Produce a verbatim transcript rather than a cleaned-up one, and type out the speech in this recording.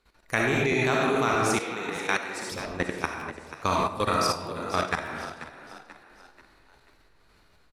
กันนิดนึงครับระหว่างสิบนาฬิกาถึงสิบสองนาฬิกาก็ตัวเราสองคนก็จะ